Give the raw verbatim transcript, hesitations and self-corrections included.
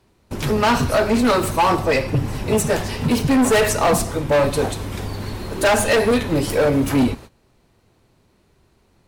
Gemacht, nicht nur in Frauenprojekten. Ich bin selbst ausgebeutet. Das erhöht mich irgendwie.